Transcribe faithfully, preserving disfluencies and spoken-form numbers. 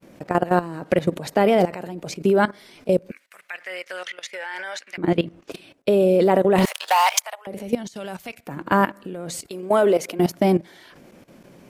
la carga presupuestaria, de la carga impositiva eh, por parte de todos los ciudadanos de Madrid. Eh, la regular, la, esta regularización solo afecta a los inmuebles que no estén